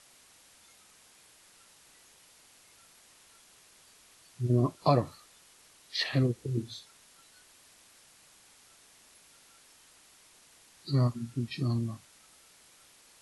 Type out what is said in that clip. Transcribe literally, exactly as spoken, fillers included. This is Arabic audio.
إنما قرف، مش حلو خالص. آه، إن شاء الله.